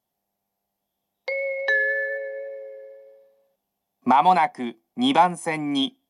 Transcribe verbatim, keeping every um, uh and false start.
まもなくにばん線に